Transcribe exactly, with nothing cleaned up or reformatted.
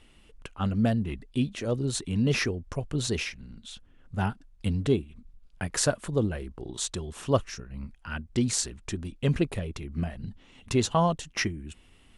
and amended each other's initial propositions that, indeed, except for the labels still fluttering adhesive to the implicated men, it is hard to choose